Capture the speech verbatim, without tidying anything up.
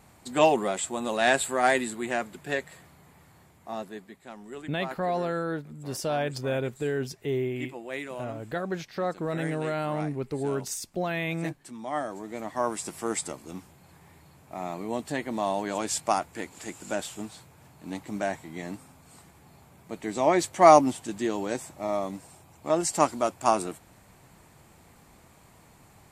Gold Rush, one of the last varieties we have to pick. Uh, they've become really Nightcrawler decides that if there's a uh, garbage truck running around with the so word splaying... I think tomorrow we're going to harvest the first of them. Uh, we won't take them all. We always spot pick, take the best ones, and then come back again. But there's always problems to deal with. Um, well, let's talk about positive.